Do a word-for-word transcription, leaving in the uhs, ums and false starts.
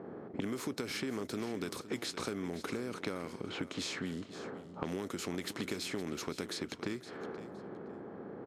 Il me faut tâcher maintenant d'être extrêmement clair, car ce qui suit, à moins que son explication ne soit acceptée,